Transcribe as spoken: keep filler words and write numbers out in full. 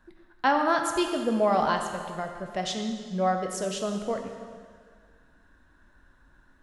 I will not speak of the moral aspect of our profession, nor of its social importance.